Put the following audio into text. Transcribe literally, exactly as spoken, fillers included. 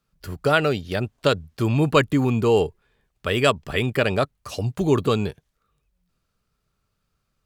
దుకాణం ఎంత దుమ్ము పట్టి ఉందో, పైగా భయంకరంగా కంపు కొడుతోంది.